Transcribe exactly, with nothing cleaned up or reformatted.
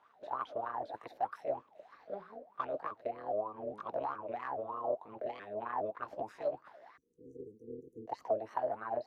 sensual satisfacción. Algo que atrae a un adulado, algo que atrae, algo que funciona. Evidentemente contextualizado, ¿no?